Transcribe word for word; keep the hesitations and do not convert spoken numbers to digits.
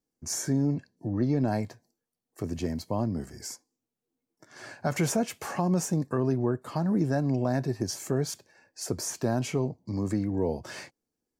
soon reunite for the James Bond movies. After such promising early work, Connery then landed his first substantial movie role.